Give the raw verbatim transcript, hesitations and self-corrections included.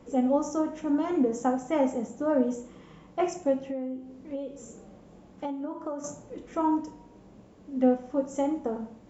and also tremendous success as tourists, expatriates and locals thronged the food centre.